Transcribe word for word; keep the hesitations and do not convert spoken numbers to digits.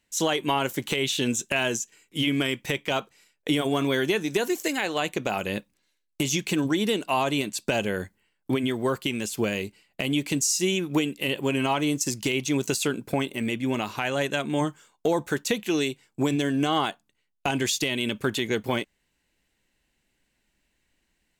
slight modifications as you may pick up, you know, one way or the other. The other thing I like about it is you can read an audience better when you're working this way, and you can see when when an audience is gauging with a certain point and maybe you want to highlight that more, or particularly when they're not understanding a particular point.